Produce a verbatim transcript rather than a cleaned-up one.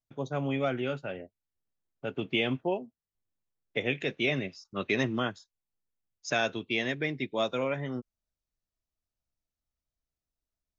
cosa muy valiosa ya. O sea, tu tiempo es el que tienes, no tienes más. O sea, tú tienes veinticuatro horas en un